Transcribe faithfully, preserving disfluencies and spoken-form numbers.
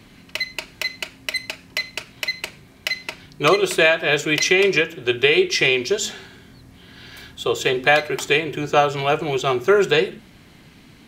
Notice that as we change it, the day changes. So Saint Patrick's Day in two thousand eleven was on Thursday.